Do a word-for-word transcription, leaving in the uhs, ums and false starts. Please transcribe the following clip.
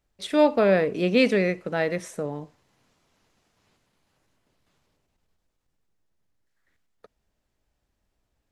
추억을 얘기해줘야겠구나 이랬어.